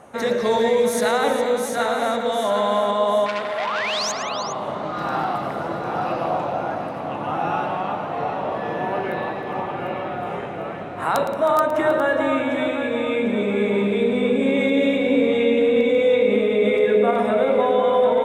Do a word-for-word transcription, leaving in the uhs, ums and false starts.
که کوثر و سما حقا که قدیر